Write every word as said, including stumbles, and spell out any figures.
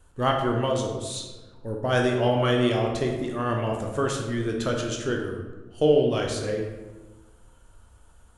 Drop your muzzles, or by the Almighty I'll take the arm off the first of you that touches trigger. Hold, I say.